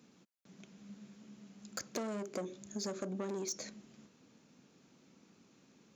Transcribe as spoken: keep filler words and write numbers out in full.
Кто это за футболист?